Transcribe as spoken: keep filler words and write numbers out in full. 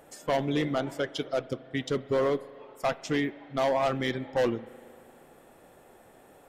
Formerly manufactured at the Peterborough factory, now are made in Poland.